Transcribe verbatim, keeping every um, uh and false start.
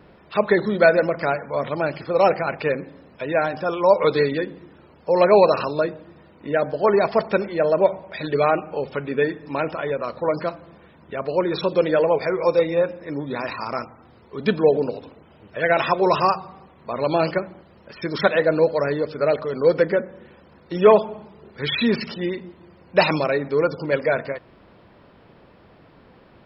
habkay ku yimaadeen markaa baarlamaanka federaalka arkeen ayaa inta loo codeeyay oo laga wada hadlay yaa boqol iyo afartan iyo labo xildhibaan oo fadhiday maalinta ayada kulanka yaa boqol iyo soddon iyo labo waxay u codeeyeen inuu yahay xaaraan oo dib loogu noqdo ayagana xaq u lahaa baarlamaanka sidoo sharciga noo qorayo federaalka oo noo degan iyo heshiiskii dhexmaray dawladda ku meel gaarka